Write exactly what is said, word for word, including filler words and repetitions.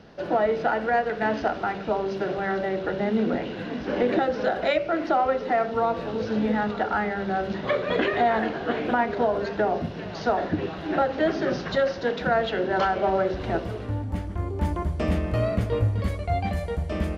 Place, I'd rather mess up my clothes than wear an apron anyway, because uh, aprons always have ruffles and you have to iron them, and my clothes don't. So, but this is just a treasure that I've always kept.